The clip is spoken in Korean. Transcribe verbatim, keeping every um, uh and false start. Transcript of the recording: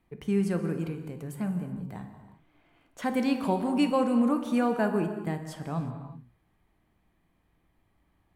비유적으로 이를 때도 사용됩니다. 차들이 거북이 걸음으로 기어가고 있다처럼